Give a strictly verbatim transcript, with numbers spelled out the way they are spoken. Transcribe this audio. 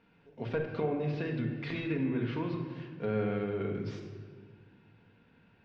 En fait, quand on essaye de créer des nouvelles choses, euh,